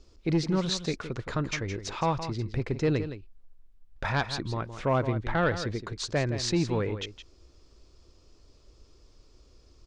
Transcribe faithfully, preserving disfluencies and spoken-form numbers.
It is not a stick for the country, its heart is in Piccadilly. Perhaps it might thrive in Paris if it could stand the sea voyage.